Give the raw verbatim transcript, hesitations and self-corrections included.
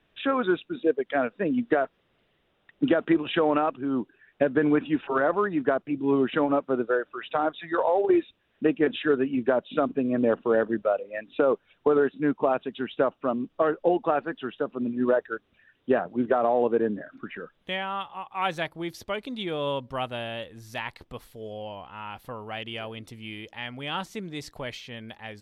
shows a specific kind of thing. You've got you've got people showing up who have been with you forever. You've got people who are showing up for the very first time. So you're always making sure that you've got something in there for everybody. And so whether it's new classics or stuff from or old classics or stuff from the new record, yeah, we've got all of it in there for sure. Now, Isaac, we've spoken to your brother Zach before uh, for a radio interview, and we asked him this question as